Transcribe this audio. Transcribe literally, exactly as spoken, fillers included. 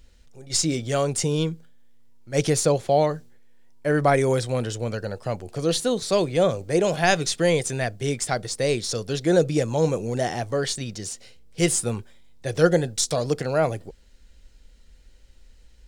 when you see a young team make it so far, everybody always wonders when they're going to crumble because they're still so young. They don't have experience in that big type of stage. So there's going to be a moment when that adversity just hits them that they're going to start looking around like,